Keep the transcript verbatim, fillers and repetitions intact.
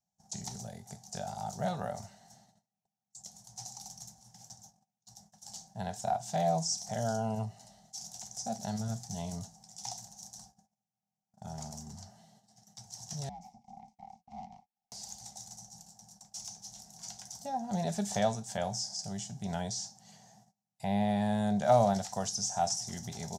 do like dot railrow. And if that fails, pair set mf name. Um, yeah. Yeah, I mean, if it fails, it fails. So we should be nice. And, oh, and of course this has to be able